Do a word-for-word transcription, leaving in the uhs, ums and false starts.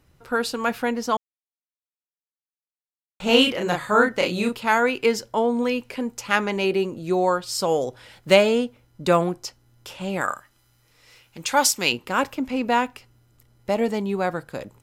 person, my friend, is only hate, and the hurt that you carry is only contaminating your soul. They don't care. And trust me, God can pay back better than you ever could.